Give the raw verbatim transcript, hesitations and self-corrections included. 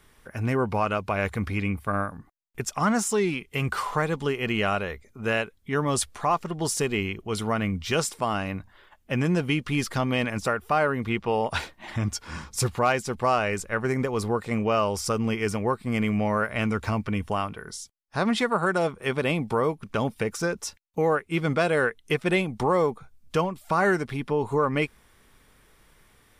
and they were bought up by a competing firm. It's honestly incredibly idiotic that your most profitable city was running just fine, and then the V Ps come in and start firing people, and surprise, surprise, everything that was working well suddenly isn't working anymore and their company flounders. Haven't you ever heard of, if it ain't broke, don't fix it? Or even better, if it ain't broke, don't fire the people who are making